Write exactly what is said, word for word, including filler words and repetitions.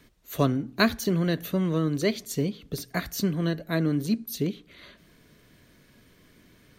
Von achtzehnhundertfünfundsechzig bis achtzehnhunderteinundsiebzig